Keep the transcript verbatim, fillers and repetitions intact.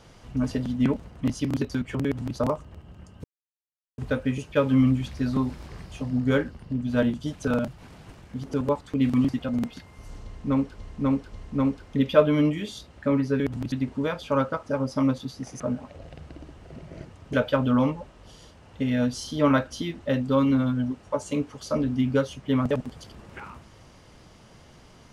à cette vidéo. Mais si vous êtes curieux et que vous voulez savoir, vous tapez juste Pierre de Mundus Tezo sur Google et vous allez vite, euh, vite voir tous les bonus des pierres de Mundus. Donc, donc, donc, les pierres de Mundus, quand vous les avez découvertes sur la carte, elles ressemblent à ceci, c'est ça. La pierre de l'ombre. Et euh, si on l'active, elle donne, euh, je crois, cinq pour cent de dégâts supplémentaires.